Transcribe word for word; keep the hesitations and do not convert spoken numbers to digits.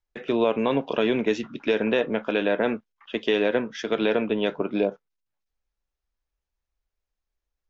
елларыннан ук район гәзит битләрендә мәкаләләрем, хикәяләрем, шигырьләрем дөнья күрделәр.